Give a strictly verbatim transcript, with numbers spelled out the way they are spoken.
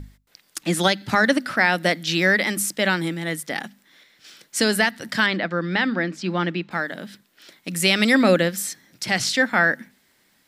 is like part of the crowd that jeered and spit on him at his death. So is that the kind of remembrance you want to be part of? Examine your motives, test your heart,